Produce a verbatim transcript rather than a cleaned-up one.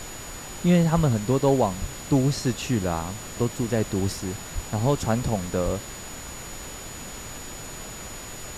因为他们很多都往都市去了啊，都住在都市，然后传统的